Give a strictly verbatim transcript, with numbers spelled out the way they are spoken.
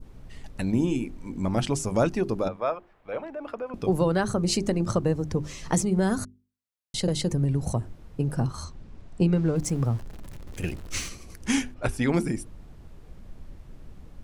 אני ממש לא סבלתי אותו בעבר, והיום אני די מחבב אותו. ובעונה החמישית אני מחבב אותו. אז ממה שרשת המלוכה, אם כך, אם הם לא יוצאים רע? תראי, הסיום הזה